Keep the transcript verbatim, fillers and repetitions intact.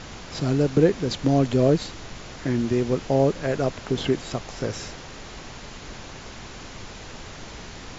Celebrate the small joys, and they will all add up to sweet success.